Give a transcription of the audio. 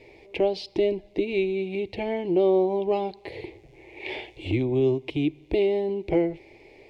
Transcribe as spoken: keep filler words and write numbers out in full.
Trust in the eternal rock. You will keep in perfect